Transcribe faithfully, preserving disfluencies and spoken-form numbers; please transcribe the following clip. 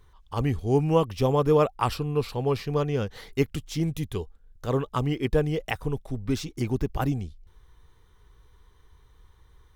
আমি হোমওয়ার্ক জমা দেওয়ার আসন্ন সময়সীমা নিয়ে একটু চিন্তিত কারণ আমি এটা নিয়ে এখনও খুব বেশি এগোতে পারিনি।